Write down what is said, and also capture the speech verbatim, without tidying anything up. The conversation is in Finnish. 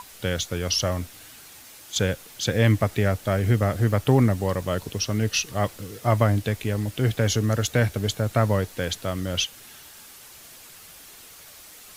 suhteesta, jossa on se, se empatia tai hyvä, hyvä tunnevuorovaikutus on yksi avaintekijä, mutta yhteisymmärrys tehtävistä ja tavoitteista on myös